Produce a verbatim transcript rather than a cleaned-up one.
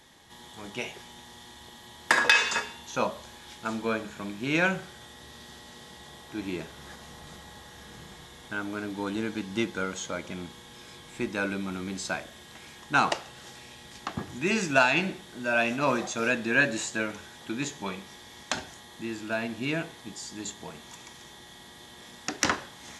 Okay, so I'm going from here to here, and I'm going to go a little bit deeper so I can fit the aluminum inside. Now, this line that I know it's already registered to this point, this line here, it's this point.